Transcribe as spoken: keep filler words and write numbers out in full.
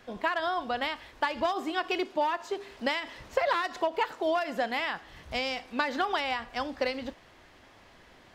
Caramba, né? Tá igualzinho aquele pote, né? Sei lá, de qualquer coisa, né? É, mas não é, é um creme de